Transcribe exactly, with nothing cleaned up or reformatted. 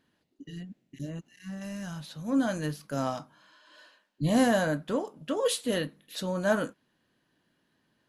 えええあ、そうなんですか。ねえ、ど、どうしてそうなる。